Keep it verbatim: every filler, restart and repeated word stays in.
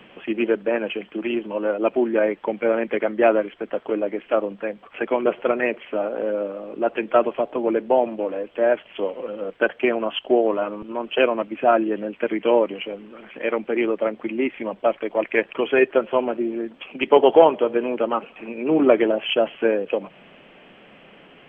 si vive bene, c'è il turismo, la Puglia è completamente cambiata rispetto a quella che è stata un tempo. Seconda stranezza, eh, l'attentato fatto con le bombole. Terzo, eh, perché una scuola, non c'erano avvisaglie nel territorio, cioè, era un periodo tranquillissimo, a parte qualche cosetta insomma di, di poco conto avvenuta, ma nulla che lasciasse insomma